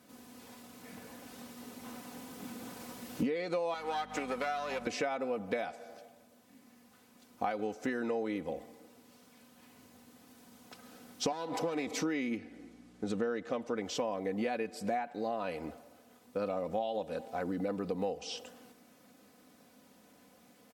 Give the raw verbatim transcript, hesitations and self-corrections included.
Yea, though I walk through the valley of the shadow of death, I will fear no evil. Psalm twenty-three is a very comforting song, and yet it's that line that out of all of it I remember the most.